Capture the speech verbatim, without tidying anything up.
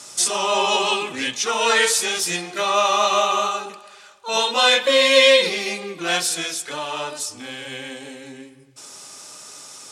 Soul rejoices in God. All my being blesses God's name.